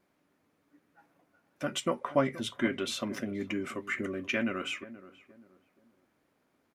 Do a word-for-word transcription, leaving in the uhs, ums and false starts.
That's not quite as good as something you do for purely generous reasons.